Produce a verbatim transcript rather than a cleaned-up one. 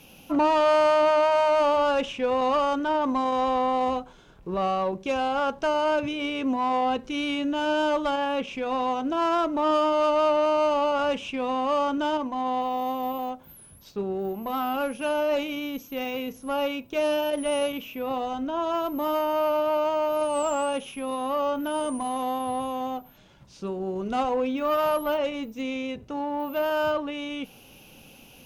Що намо лауkia tavi motinele, що намо, що намо, сумажайся свайкеле, що намо, що намо, сунау йолей діту вели.